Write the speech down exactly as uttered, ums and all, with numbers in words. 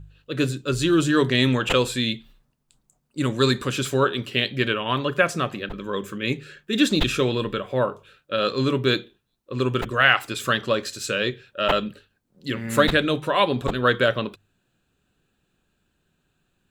like a, a zero zero game where Chelsea, you know, really pushes for it and can't get it on. Like, that's not the end of the road for me. They just need to show a little bit of heart, uh, a little bit, a little bit of graft, as Frank likes to say. Um, you know, mm. Frank had no problem putting it right back on the